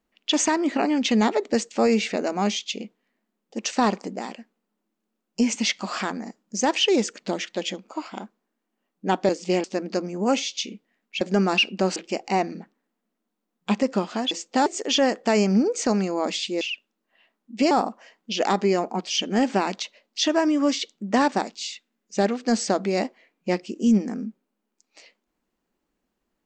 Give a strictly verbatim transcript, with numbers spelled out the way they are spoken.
Czasami chronią cię nawet bez twojej świadomości. To czwarty dar. Jesteś kochany. Zawsze jest ktoś, kto cię kocha. Na pewno jest wiertem do miłości. Pewno masz dosłownie M. A ty kochasz? Jest to, że tajemnicą miłości jest wielo, że aby ją otrzymywać, trzeba miłość dawać, zarówno sobie, jak i innym.